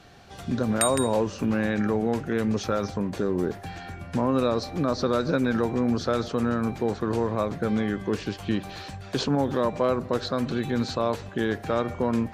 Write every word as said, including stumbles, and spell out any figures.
धमयाल house में लोगों के मसाइल सुनते हुए मोहम्मद नासिर राजा ने लोगों के मसाइल सुने, उनको फिर हाल करने की कोशिश की। इस मौका पर पाकिस्तान तहरीक इंसाफ के कारकुन